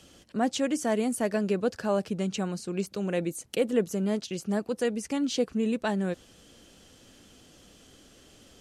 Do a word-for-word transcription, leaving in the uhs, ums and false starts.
მათ შორის არიან საგანგებოდ ქალაქიდან ჩამოსული სტუმრებიც, კედლებზე ნაჭრის ნაკუწებისგან შექმნილი პანოები.